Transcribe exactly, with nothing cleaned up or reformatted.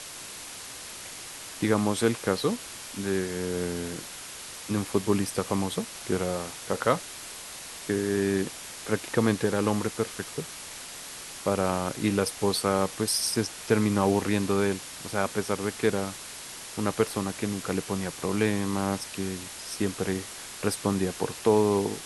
Digamos el caso de, de un futbolista famoso, que era Kaká, que prácticamente era el hombre perfecto para, y la esposa pues se terminó aburriendo de él. O sea, a pesar de que era una persona que nunca le ponía problemas, que siempre respondía por todo,